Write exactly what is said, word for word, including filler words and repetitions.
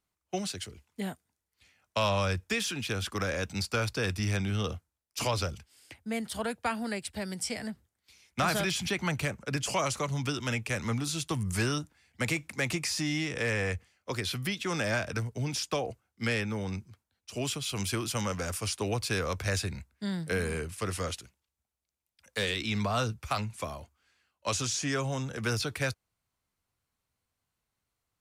homoseksuel. Ja. Og det synes jeg sgu da er den største af de her nyheder, trods alt. Men tror du ikke bare, hun er eksperimenterende? Nej, altså... for det synes jeg ikke, man kan. Og det tror jeg også godt, hun ved, man ikke kan. Man bliver nødt til at stå ved. Man kan ikke, man kan ikke sige... Øh... Okay, så videoen er, at hun står med nogle trusser, som ser ud som at være for store til at passe ind. Mm. Øh, for det første. Øh, I en meget pangfarve. Og så siger hun... Hvad så kaster